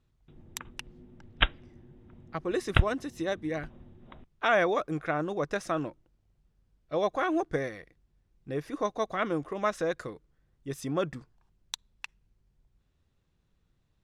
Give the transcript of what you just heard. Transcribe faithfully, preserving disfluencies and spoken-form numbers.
Apolisifoɔ nteteabea a ɛwɔ Nkrano wɔ Tesano. Ɛwɔ kwan ho pɛɛ. Na efi hɔ kɔ Kwame Nkrumah Circle, Yesimadu.